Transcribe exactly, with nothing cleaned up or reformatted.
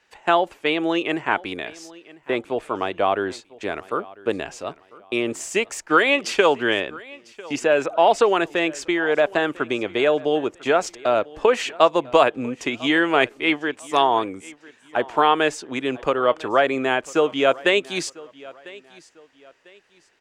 health, family, and happiness. Thankful for my daughters, Jennifer, Vanessa, and six grandchildren. She says, also want to thank Spirit F M for being available with just a push of a button to hear my favorite songs. I promise we didn't put her up to writing that. Sylvia, thank you.